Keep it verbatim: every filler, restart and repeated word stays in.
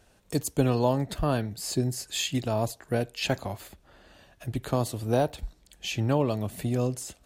It's been a long time since she last read Chekhov, and because of that, she no longer feels